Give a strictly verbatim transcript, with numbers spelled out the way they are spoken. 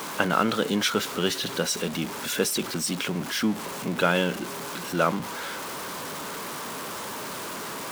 Eine andere Inschrift berichtet, dass er die befestigte Siedlung Chu Gail Lam